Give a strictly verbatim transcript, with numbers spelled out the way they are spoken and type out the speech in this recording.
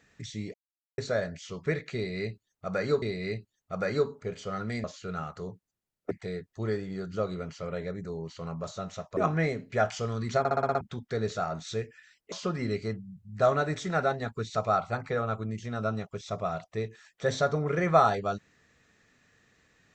Sì, ha senso perché, vabbè, io, che- vabbè, io personalmente appassionato, te pure di videogiochi, penso avrai capito, sono abbastanza appassionato. A me piacciono, diciamo, tutte le salse. Posso dire che da una decina d'anni a questa parte, anche da una quindicina d'anni a questa parte, c'è stato un revival